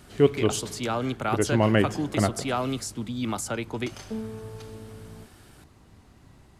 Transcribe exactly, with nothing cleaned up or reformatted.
a sociální práce Fakulty sociálních studií Masarykovy